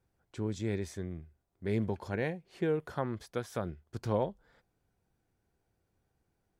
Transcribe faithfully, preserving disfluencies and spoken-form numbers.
조지 해리슨 메인 보컬의 Here Comes the Sun부터